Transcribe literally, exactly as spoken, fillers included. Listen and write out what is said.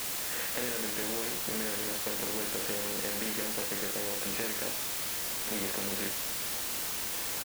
Generalmente voy y me doy unas cuantas vueltas en, en Villa, un parque que tengo aquí cerca, y es como si